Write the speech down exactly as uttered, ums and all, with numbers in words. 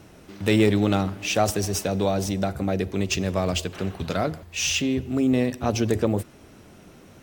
De ieri una și astăzi este a doua zi, dacă mai depune cineva, îl așteptăm cu drag și mâine adjudecăm